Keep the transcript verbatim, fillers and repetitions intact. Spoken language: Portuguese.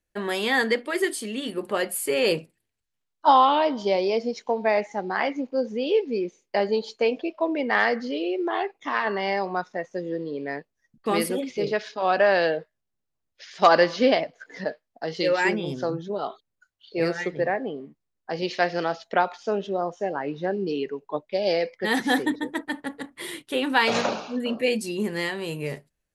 Amanhã, depois eu te ligo, pode ser? Pode, aí a gente conversa mais. Inclusive, a gente tem que combinar de marcar, né, uma festa junina, Com mesmo que certeza. seja fora, fora de época. A Eu gente um São animo. João. Eu Eu super animo. animo. A gente faz o nosso próprio São João, sei lá, em janeiro, qualquer época que seja. Quem vai não vai nos impedir, né, amiga?